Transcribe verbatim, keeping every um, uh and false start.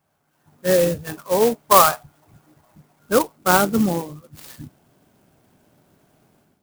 There is an old fort built by the Moors.